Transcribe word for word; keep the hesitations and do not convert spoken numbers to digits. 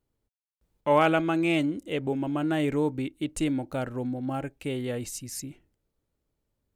Ohala mang'eny e boma ma Nairobi itimo kar romo mar K I C C.